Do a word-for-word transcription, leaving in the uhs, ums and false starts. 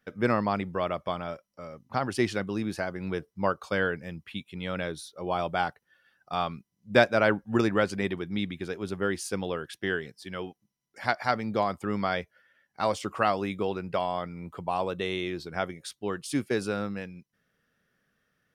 Vin Armani brought up on a, a conversation I believe he was having with Mark Claire and, and Pete Quinones a while back. Um, that that I really resonated with me because it was a very similar experience. You know, ha- having gone through my Aleister Crowley, Golden Dawn, Kabbalah days, and having explored Sufism and